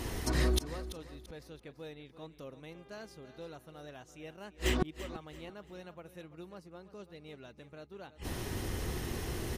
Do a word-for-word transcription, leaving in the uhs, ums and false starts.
Chubascos dispersos que pueden ir con tormentas, sobre todo en la zona de la sierra, y por la mañana pueden aparecer brumas y bancos de niebla. Temperatura